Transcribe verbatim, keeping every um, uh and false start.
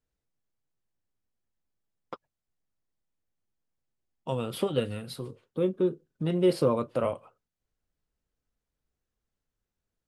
あ、まあ、そうだよね。そう。ドイツ年齢層上がったら、